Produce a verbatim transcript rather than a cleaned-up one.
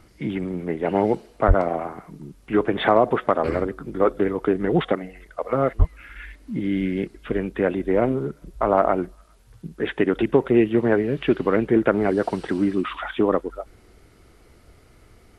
y me llamó para, yo pensaba, pues para hablar de lo, de lo que me gusta a mí hablar, ¿no? Y frente al ideal, a la, al estereotipo que yo me había hecho, y que probablemente él también había contribuido, y sus geógrafos,